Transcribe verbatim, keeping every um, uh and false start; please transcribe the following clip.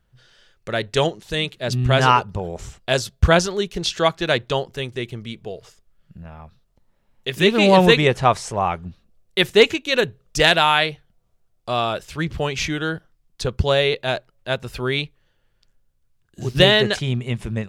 But I don't think as present, not both. As presently constructed, I don't think they can beat both. No. If they Even could, one if would they, be a tough slog. If they could get a dead-eye uh, three-point shooter to play at, at the three, would then make the team infinite,